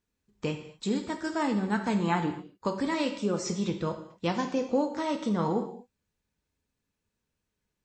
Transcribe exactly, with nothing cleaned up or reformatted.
で、住宅街の中にある小倉駅を過ぎると、やがて高架駅の